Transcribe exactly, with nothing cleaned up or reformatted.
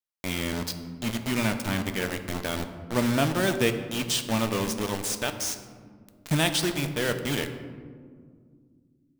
and you, you don't have time to get everything done. Remember that each one of those little steps can actually be therapeutic.